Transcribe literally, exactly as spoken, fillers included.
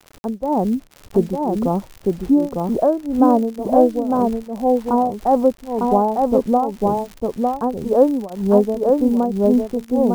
And then, the Diva, the Diva, the only man in the whole world, man in the whole world, I ever told why I stopped laughing, why I stopped laughing, and the only one who has ever seen my face before.